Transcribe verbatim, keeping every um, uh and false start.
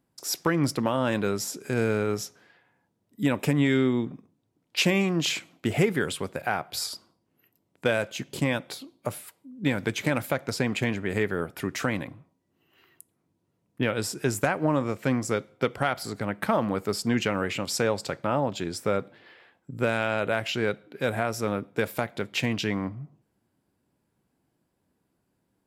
springs to mind is, is, you know, can you change behaviors with the apps that you can't, you know, that you can't affect the same change of behavior through training? You know, is is that one of the things that that perhaps is going to come with this new generation of sales technologies, that that actually it, it has a, the effect of changing